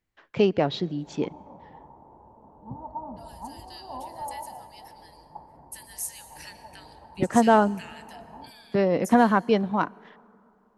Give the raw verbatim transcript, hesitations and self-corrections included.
可以表示理解。有看到，对，有看到他变化。